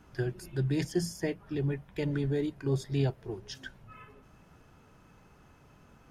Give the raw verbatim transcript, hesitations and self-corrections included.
Thus, the basis set limit can be very closely approached.